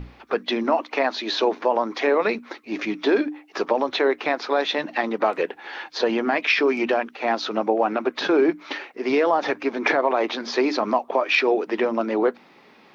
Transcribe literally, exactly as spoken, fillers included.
But do not cancel yourself voluntarily. If you do, it's a voluntary cancellation and you're buggered. So you make sure you don't cancel, number one. Number two, the airlines have given travel agencies, I'm not quite sure what they're doing on their website,